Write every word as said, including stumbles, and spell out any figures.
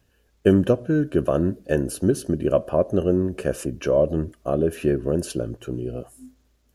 Im Doppel gewann Anne Smith mit ihrer Partnerin Kathy Jordan alle vier Grand-Slam-Turniere.